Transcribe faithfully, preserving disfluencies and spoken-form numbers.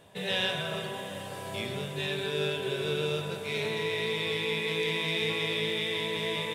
Now you'll never